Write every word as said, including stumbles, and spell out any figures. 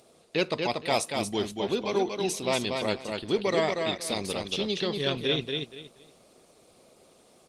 Это подкаст «Любовь по выбору», и с вами практики выбора Александр Овчинников и Андрей.